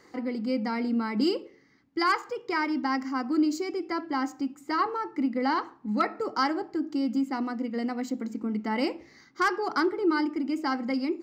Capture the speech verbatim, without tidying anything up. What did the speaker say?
ಗಳಿಗೆ ದಾಳಿ ಮಾಡಿ ಪ್ಲಾಸ್ಟಿಕ್ ಕ್ಯಾರಿ ಬ್ಯಾಗ್ ಹಾಗೂ ನಿಷೇಧಿತ ಪ್ಲಾಸ್ಟಿಕ್ ಸಾಮಗ್ರಿಗಳ ಒಟ್ಟು ಅರವತ್ತು ಕೆಜಿ ಸಾಮಗ್ರಿಗಳನ್ನು ವಶಪಡಿಸಿಕೊಂಡಿದ್ದಾರೆ ಹಾಗೂ ಅಂಗಡಿ ಮಾಲೀಕರಿಗೆ ಸಾವಿರದ ಎಂಟು